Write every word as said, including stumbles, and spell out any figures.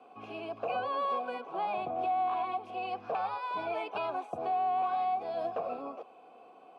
Keep you been playing games, keep on making mistakes.